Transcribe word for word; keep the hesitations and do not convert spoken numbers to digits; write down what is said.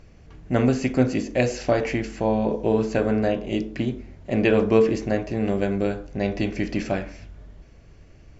Number sequence IS S five three four O seven nine eight P and Date of birth IS nineteen November nineteen fifty five